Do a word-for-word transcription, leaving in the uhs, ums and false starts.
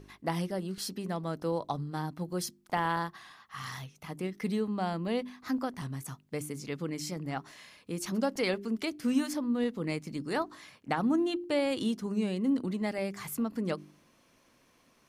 나이가 육십이 넘어도 엄마 보고 싶다. 아, 다들 그리운 마음을 한껏 담아서 메시지를 보내주셨네요. 이 정답자 열 분께 두유 선물 보내드리고요. 나뭇잎의 이 동요에는 우리나라의 가슴 아픈 역